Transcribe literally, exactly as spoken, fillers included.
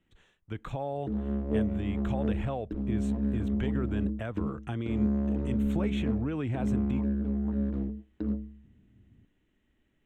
the call and the call to help is is bigger than ever. I mean, inflation really hasn't de-